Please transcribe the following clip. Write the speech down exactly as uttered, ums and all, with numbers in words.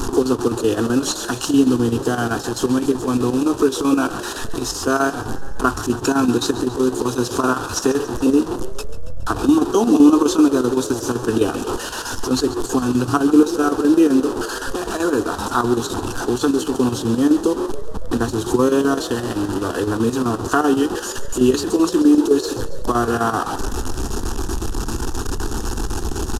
cosas, porque al menos aquí en Dominicana se asume que cuando una persona está practicando ese tipo de cosas para hacer un, un matón o una persona que le gusta estar peleando. Entonces cuando alguien lo está aprendiendo, es verdad, abusan, abusan de su conocimiento en las escuelas, en la, en la misma calle, y ese conocimiento es para